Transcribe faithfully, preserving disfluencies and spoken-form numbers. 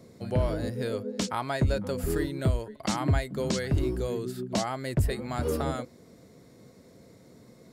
Walton Hill. I might let the free know, or I might go where he goes, or I may take my time.